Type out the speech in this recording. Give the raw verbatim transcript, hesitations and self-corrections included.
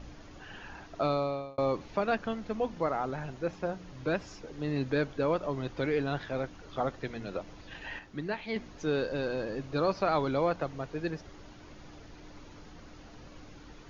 آه فانا كنت مجبر على هندسه بس من الباب دوت او من الطريق اللي انا خرج خرجت منه ده. من ناحيه آه الدراسه او اللي هو طب ما تدرس